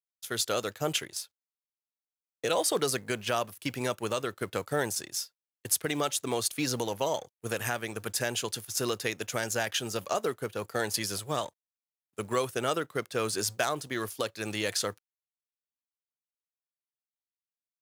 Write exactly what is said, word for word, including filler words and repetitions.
transfers to other countries. It also does a good job of keeping up with other cryptocurrencies. It's pretty much the most feasible of all, with it having the potential to facilitate the transactions of other cryptocurrencies as well. The growth in other cryptos is bound to be reflected in the X R P